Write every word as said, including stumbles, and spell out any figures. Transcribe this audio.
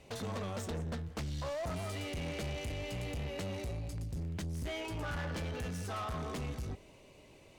So now say, oh sing, sing my little song with me.